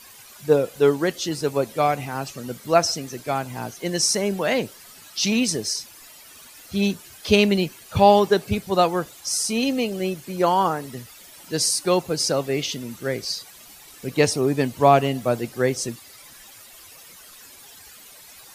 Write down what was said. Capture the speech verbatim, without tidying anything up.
the, the riches of what God has for him, the blessings that God has. In the same way, Jesus, he came and he called the people that were seemingly beyond the scope of salvation and grace. But guess what? We've been brought in by the grace of